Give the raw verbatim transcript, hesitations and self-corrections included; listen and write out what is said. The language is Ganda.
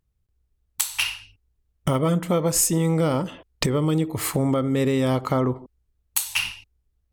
Abantu abasinga tebamanyi kufumba mmere ya kalo.